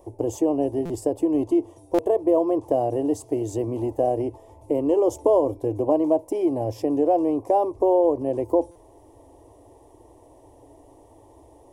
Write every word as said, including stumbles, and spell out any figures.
La pressione degli Stati Uniti potrebbe aumentare le spese militari. E nello sport, domani mattina scenderanno in campo nelle coppe